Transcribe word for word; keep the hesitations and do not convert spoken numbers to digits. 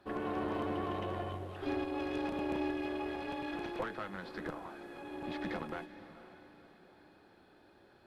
forty-five minutes to go. You should be coming back.